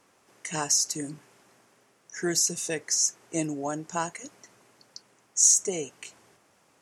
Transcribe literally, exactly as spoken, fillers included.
Costume: crucifix in one pocket, stake